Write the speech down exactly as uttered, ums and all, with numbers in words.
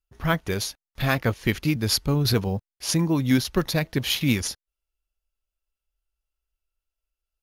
Practice, pack of fifty disposable, single-use protective sheaths.